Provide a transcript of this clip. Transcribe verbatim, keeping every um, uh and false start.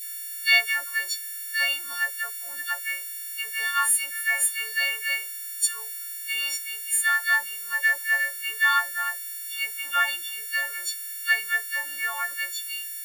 बैठक विच कई महत्वपूर्ण ਅਤੇ ਇਤਿਹਾਸਿਕ फैसले ਲਏ ਗਏ ਜੋ ਦੇਸ਼ ਦੇ ਕਿਸਾਨਾਂ ਦੀ ਮਦਦ ਕਰਨ ਦੇ ਨਾਲ ਨਾਲ ਖੇਤੀਬਾੜੀ ਖੇਤਰ ਵਿੱਚ परिवर्तन लियाउण विच भी